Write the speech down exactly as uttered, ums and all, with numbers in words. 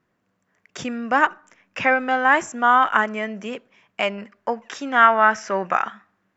Kimbap Caramelized Maui Onion Dip and Okinawa Soba